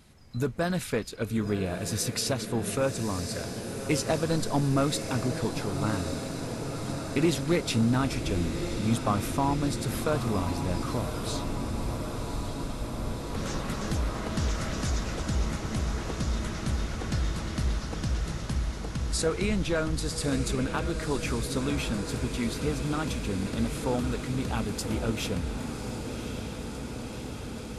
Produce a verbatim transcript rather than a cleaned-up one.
The benefit of urea as a successful fertilizer is evident on most agricultural land. It is rich in nitrogen used by farmers to fertilize their crops. So Ian Jones has turned to an agricultural solution to produce his nitrogen in a form that can be added to the ocean.